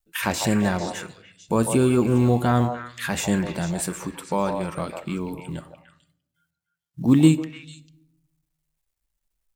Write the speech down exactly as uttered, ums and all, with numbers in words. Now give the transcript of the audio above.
خشن نباشه. بازیای اون موقع هم خشن بودن، مثل فوتبال یا راگبی و اینا. گولی